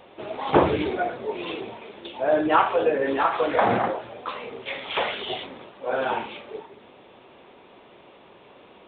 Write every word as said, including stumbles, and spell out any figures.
Neapole, Neapole. Voilà.